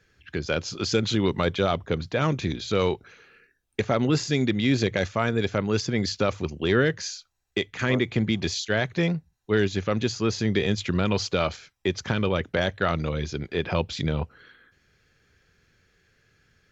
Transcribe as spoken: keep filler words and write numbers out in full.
because that's essentially what my job comes down to. So if I'm listening to music, I find that if I'm listening to stuff with lyrics, it kind of can be distracting. Whereas if I'm just listening to instrumental stuff, it's kind of like background noise, and it helps, you know,